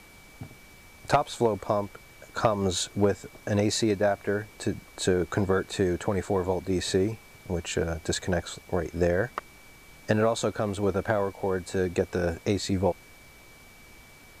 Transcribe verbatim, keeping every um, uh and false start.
TopsFlow pump comes with an A C adapter to, to convert to twenty-four volt D C, which uh, disconnects right there. And it also comes with a power cord to get the A C volt.